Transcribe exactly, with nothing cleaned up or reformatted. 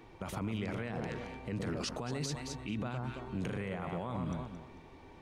la familia real, entre los cuales iba Rehoboam.